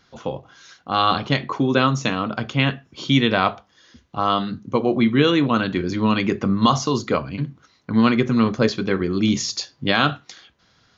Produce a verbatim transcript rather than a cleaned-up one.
Uh, I can't cool down sound. I can't heat it up. Um, but what we really want to do is we want to get the muscles going, and we want to get them to a place where they're released. Yeah.